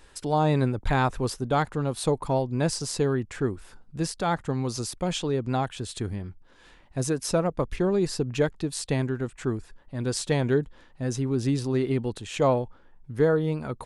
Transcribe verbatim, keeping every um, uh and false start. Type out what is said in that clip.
The lion in the path was the doctrine of so-called necessary truth. This doctrine was especially obnoxious to him, as it set up a purely subjective standard of truth, and a standard, as he was easily able to show, varying according